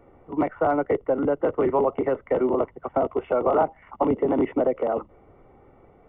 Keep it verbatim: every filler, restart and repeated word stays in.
megszállnak egy területet, vagy valakihez kerül valakinek a fennhatóság alá, amit én nem ismerek el.